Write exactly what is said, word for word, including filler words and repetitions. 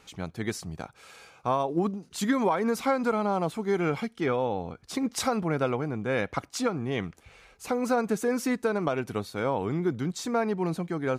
주시면 되겠습니다. 아, 오, 지금 와 있는 사연들 하나하나 소개를 할게요. 칭찬 보내달라고 했는데 박지연님, 상사한테 센스 있다는 말을 들었어요. 은근 눈치 많이 보는 성격이라